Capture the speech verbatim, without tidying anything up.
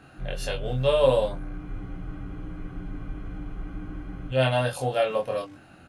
El segundo... ya no de jugarlo pronto.